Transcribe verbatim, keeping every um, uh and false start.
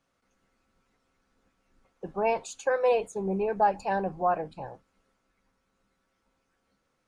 The branch terminates in the nearby town of Watertown.